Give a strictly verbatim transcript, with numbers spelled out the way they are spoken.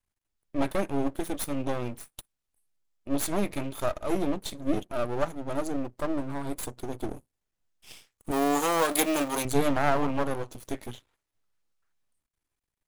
ما كان وكسب سان داونز. موسيماني كان خ... اي ماتش كبير انا الواحد بيبقى نازل مطمن ان هو هيكسب كده كده. وهو جبنا البرونزية معاه اول مرة لو تفتكر.